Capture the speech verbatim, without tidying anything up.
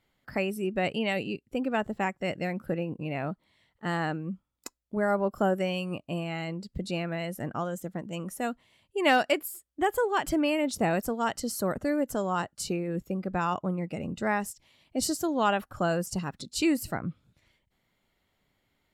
crazy, but, you know, you think about the fact that they're including, you know, um, wearable clothing and pajamas and all those different things. So, you know, it's, that's a lot to manage though. It's a lot to sort through. It's a lot to think about when you're getting dressed. It's just a lot of clothes to have to choose from.